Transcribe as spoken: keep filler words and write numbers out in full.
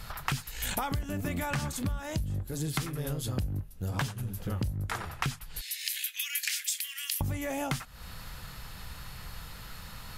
I really think I lost my edge, cause it's females on the Hollywood throne. All the clocks wanna offer your help.